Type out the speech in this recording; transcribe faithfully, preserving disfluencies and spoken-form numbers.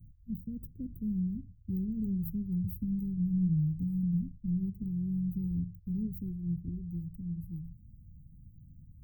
Fort Portal yawala olusozi olusinga obunene mu Uganda oluyitibwa Rwenzori era olusozi luno teluggwaako muzigo.